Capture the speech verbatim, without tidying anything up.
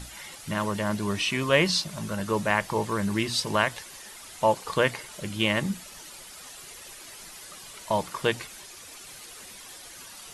Now we're down to our shoelace. I'm going to go back over and reselect. Alt-click again. Alt-click